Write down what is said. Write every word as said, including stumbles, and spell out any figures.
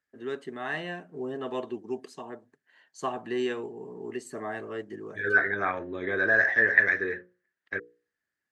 دلوقتي معايا، وهنا برضو جروب صاحب صاحب ليا و... ولسه معايا لغاية دلوقتي. جدع جدع والله جدع، لا لا حلو حلو الحته دي. حلو.